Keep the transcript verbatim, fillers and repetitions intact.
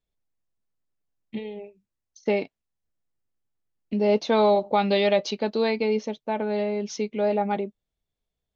Mm, sí, de hecho, cuando yo era chica tuve que disertar del ciclo de la mariposa.